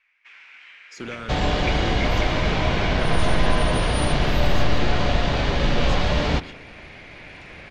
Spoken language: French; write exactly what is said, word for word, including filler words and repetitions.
Cela...